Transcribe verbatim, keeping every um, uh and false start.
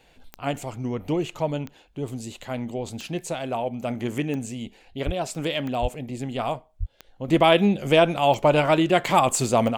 Einfach nur durchkommen, dürfen sich keinen großen Schnitzer erlauben, dann gewinnen sie ihren ersten W M-Lauf in diesem Jahr. Und die beiden werden auch bei der Rallye Dakar zusammen